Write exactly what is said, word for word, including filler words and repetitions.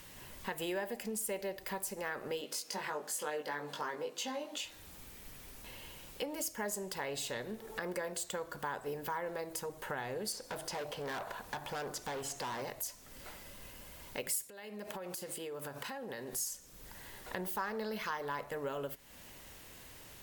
Have you ever considered cutting out meat to help slow down climate change? In this presentation, I'm going to talk about the environmental pros of taking up a plant-based diet, explain the point of view of opponents, and finally highlight the role of